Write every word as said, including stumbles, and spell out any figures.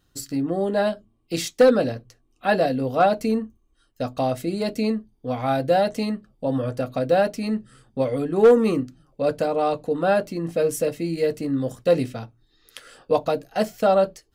المسلمون اشتملت على لغات ثقافية وعادات ومعتقدات وعلوم وتراكمات فلسفية مختلفة، وقد أثرت